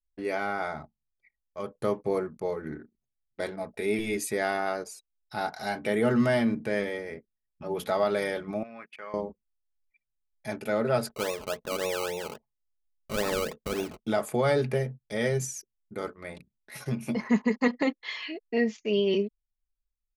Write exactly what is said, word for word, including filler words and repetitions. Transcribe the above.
Ya optó por, por ver noticias. A- anteriormente me gustaba leer mucho, entre otras cosas, pero eh, el- la fuerte es dormir. Sí,